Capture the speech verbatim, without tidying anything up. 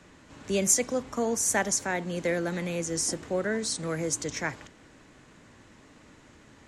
The encyclical satisfied neither Lamennais' supporters nor his detractors.